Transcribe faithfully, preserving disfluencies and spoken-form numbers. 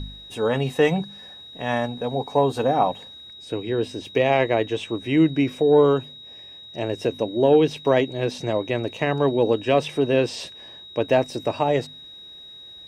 or anything, and then we'll close it out. So here's this bag I just reviewed before, and it's at the lowest brightness. Now again, the camera will adjust for this, but that's at the highest.